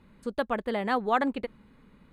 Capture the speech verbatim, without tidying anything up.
சுத்தப்படுத்தலைன்னா warden கிட்ட